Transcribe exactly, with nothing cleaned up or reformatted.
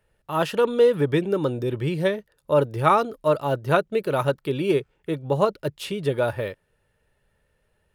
आश्रम में विभिन्न मंदिर भी हैं और ध्यान और आध्यात्मिक राहत के लिए एक बहुत अच्छी जगह है।